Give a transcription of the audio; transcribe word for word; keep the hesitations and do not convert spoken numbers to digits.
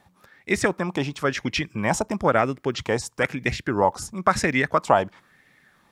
Esse é o tema que a gente vai discutir nessa temporada do podcast Tech Leadership Rocks, em parceria com a Tribe.